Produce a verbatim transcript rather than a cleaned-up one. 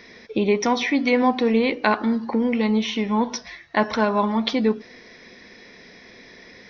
Il est ensuite démantelé à Hong Kong l'année suivante, après avoir manqué de